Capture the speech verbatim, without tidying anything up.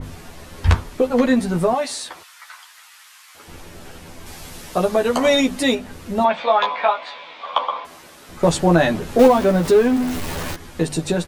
Put the wood into the vise. And I've made a really deep knife line cut across one end. All I'm going to do is to just